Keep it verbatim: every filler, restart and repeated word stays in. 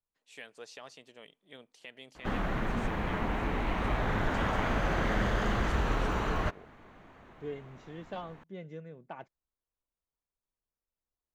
选择相信这种用天兵天将的对你其实像汴京那种大